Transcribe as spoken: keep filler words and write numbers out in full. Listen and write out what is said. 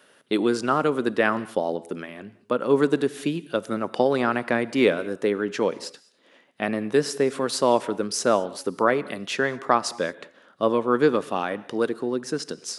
It was not over the downfall of the man, but over the defeat of the Napoleonic idea that they rejoiced, and in this they foresaw for themselves the bright and cheering prospect of a revivified political existence.